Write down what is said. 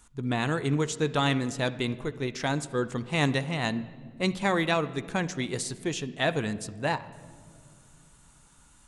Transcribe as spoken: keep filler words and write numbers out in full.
The manner in which the diamonds have been quickly transferred from hand to hand and carried out of the country is sufficient evidence of that.